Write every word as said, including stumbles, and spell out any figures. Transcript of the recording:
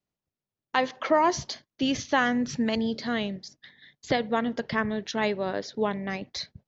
"I've crossed these sands many times," said one of the camel-drivers one night.